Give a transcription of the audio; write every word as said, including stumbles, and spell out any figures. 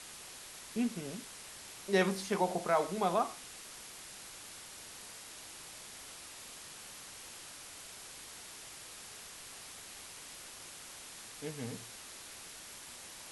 Uhum. E aí você chegou a comprar alguma lá? Uhum.